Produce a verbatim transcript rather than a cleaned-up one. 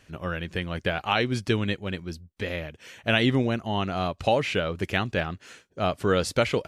or anything like that. I was doing it when it was bad. And I even went on uh, Paul's show, The Countdown, uh, for a special